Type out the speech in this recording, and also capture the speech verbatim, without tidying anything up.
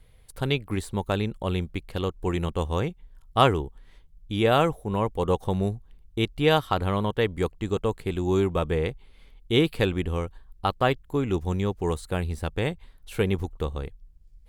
আনুষ্ঠানিক গ্ৰীষ্মকালীন অলিম্পিক খেলত পৰিণত হয় আৰু ইয়াৰ সোণৰ পদকসমূহ এতিয়া সাধাৰণতে ব্যক্তিগত খেলুৱৈৰ বাবে এই খেলবিধৰ আটাইতকৈ লোভনীয় পুৰস্কাৰ হিচাপে শ্ৰেণীভুক্ত হয়।